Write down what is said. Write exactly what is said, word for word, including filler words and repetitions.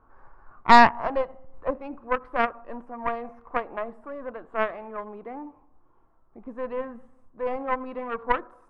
Uh, and it, I think, works out in some ways quite nicely that it's our annual meeting, because it is, the annual meeting reports